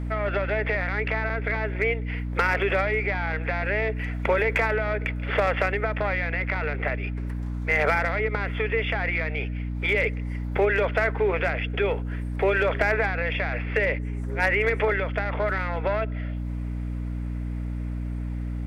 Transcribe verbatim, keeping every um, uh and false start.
آزادای تهران کرج قزوین، محدودهای گرمدره، پل کلاک، ساسانی و پایانه کلانتری. محورهای مسعود شریانی: یک، پل دختر کوهدشت. دو، پل دختر دره‌شهر. سه، قدیم پل دختر خرم‌آباد.